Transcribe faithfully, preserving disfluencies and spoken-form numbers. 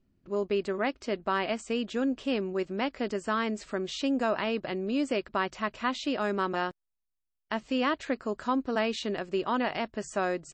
will be directed by Se Jun Kim with mecha designs from Shingo Abe and music by Takashi Omama. A theatrical compilation of the Honor episodes,